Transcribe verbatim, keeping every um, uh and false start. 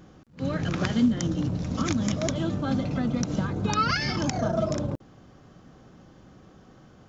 for eleven ninety. Online at Plato's Closet Frederick dot com. Plato's Closet.